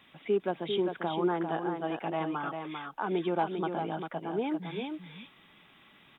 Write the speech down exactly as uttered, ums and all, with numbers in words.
Sí, plaça així que un any ens dedicarem a, a millorar els materials que tenim.